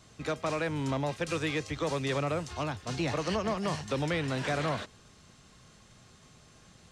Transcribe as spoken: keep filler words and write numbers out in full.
Que parlarem amb el Fet Rodríguez Picó. Bon dia, bona hora. Hola, bon dia. Però no, no, no, de moment encara no.